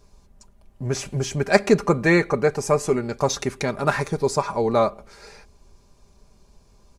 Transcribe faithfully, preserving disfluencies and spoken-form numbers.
مش مش متاكد قد ايه قد ايه تسلسل النقاش كيف كان، انا حكيته صح او لا.